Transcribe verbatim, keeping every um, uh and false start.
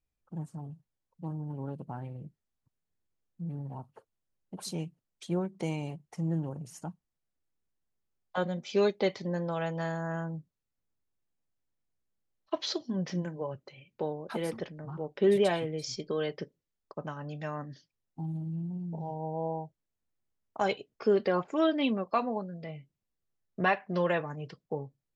그래서 그런 노래도 많이 듣는 것 같아. 혹시 비 올 때 듣는 노래 있어? 나는 비 올 때 듣는 노래는 팝송 듣는 것 같아. 뭐 예를 팝송? 들면 아, 뭐 빌리 좋지, 좋지. 아일리시 노래 듣거나 아니면 음, 어, 아, 그 내가 풀네임을 까먹었는데 맥 노래 많이 듣고